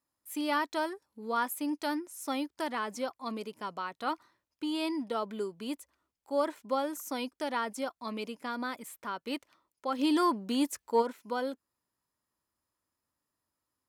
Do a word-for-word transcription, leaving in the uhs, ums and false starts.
Seattle, Washington, संयुक्त राज्य अमेरिकाबाट पिएनडब्लूबिच कोर्फबल संयुक्त राज्य अमेरिकामा स्थापित पहिलो बिच कोर्फबल